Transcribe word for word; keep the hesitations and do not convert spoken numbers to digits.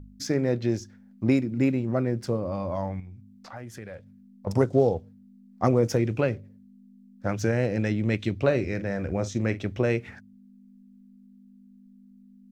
sitting there just leading, leading, running into a, um, how you say that? A brick wall. I'm going to tell you to play. You know what I'm saying? And then you make your play. And then once you make your play,